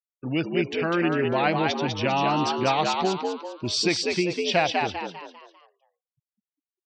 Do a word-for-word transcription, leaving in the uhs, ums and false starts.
With me, turn in your Bibles to John's Gospel, the sixteenth chapter.